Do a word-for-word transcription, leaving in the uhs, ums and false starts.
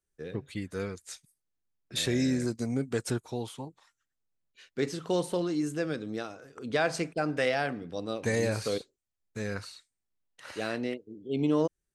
E, Çok iyiydi, evet. Şeyi e, izledin mi? Better Call Saul. Better Call Saul'u izlemedim ya. Gerçekten değer mi bana bunu söyle? Değer. Değer. Yani emin ol.